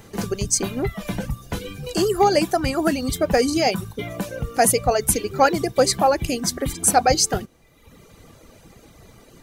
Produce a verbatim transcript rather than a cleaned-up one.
Muito bonitinho. E enrolei também o rolinho de papel higiênico. Passei cola de silicone e depois cola quente para fixar bastante.